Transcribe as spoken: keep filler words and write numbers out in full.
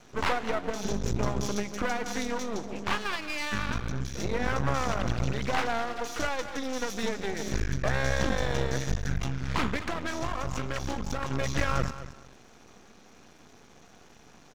Everybody out there listening, you know, let me cry for you. Yeah, man. You gotta have a cry for you, baby. Hey. Because me want to see me books and me can't